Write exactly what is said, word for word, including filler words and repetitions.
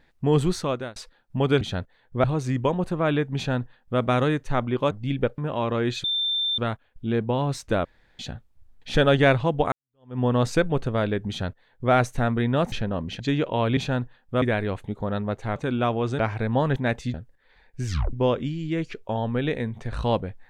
موضوع ساده است. مدل میشن و ها زیبا متولد میشن و برای تبلیغات دیل به آرایش و لباس در میشن. شناگرها با اندام مناسب متولد میشن و از تمرینات شنا میشن. جای عالیشن و دریافت میکنن و تحت لوازم قهرمان نتیجه. زیبایی یک عامل انتخابه